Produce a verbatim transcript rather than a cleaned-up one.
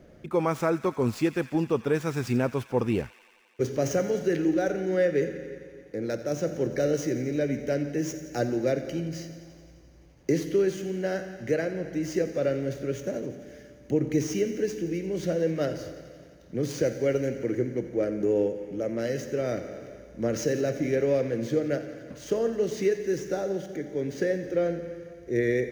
Pico más alto con siete punto tres asesinatos por día. Pues pasamos del lugar nueve en la tasa por cada cien mil habitantes al lugar quince. Esto es una gran noticia para nuestro estado, porque siempre estuvimos además, no sé si se acuerdan, por ejemplo, cuando la maestra Marcela Figueroa menciona, son los siete estados que concentran eh,